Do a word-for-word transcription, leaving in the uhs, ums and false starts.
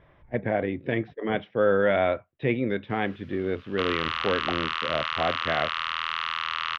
Hi, Patty. Thanks so much for uh, taking the time to do this really important uh, podcast.